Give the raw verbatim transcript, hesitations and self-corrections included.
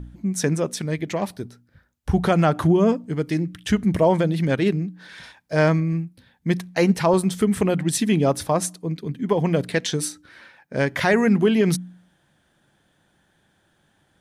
sensationell gedraftet. Puka Nacua, über den Typen brauchen wir nicht mehr reden, ähm, mit eintausendfünfhundert Receiving Yards fast und, und über hundert Catches. Äh, Kyren Williams